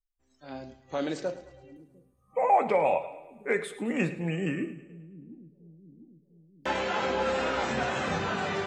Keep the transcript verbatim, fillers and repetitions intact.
Uh, Prime Minister? Order! Excuse me.